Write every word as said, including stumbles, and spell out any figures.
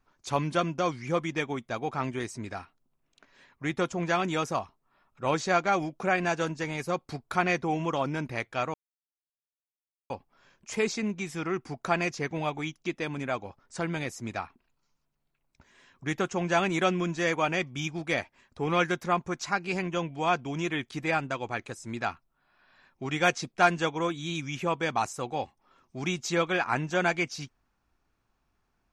점점 더 위협이 되고 있다고 강조했습니다. 리터 총장은 이어서 러시아가 우크라이나 전쟁에서 북한의 도움을 얻는 대가로 최신 기술을 북한에 제공하고 있기 때문이라고 설명했습니다. 리터 총장은 이런 문제에 관해 미국의 도널드 트럼프 차기 행정부와 논의를 기대한다고 밝혔습니다. 우리가 집단적으로 이 위협에 맞서고 우리 지역을 안전하게 지키기